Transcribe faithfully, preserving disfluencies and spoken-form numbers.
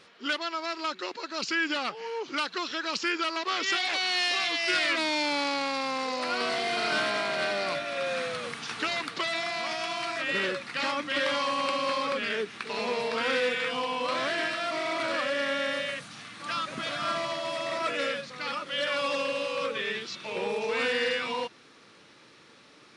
Le van a dar la copa a Casilla. Uh. La coge Casilla en la base. ¡Campeones! ¡Campeones! ¡Oe, oe, oe! ¡Campeones! ¡Campeones! ¡Oe!